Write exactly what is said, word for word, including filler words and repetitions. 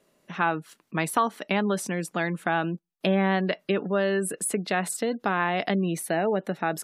have myself and listeners learn from. And it was suggested by Anissa, What the Fabs